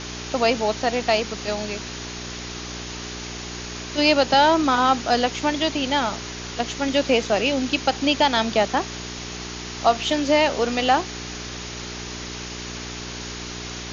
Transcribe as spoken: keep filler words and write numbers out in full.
तो भाई बहुत सारे टाइप होते होंगे। तो ये बता, महा लक्ष्मण जो थी ना, लक्ष्मण जो थे सॉरी, उनकी पत्नी का नाम क्या था? ऑप्शंस है उर्मिला,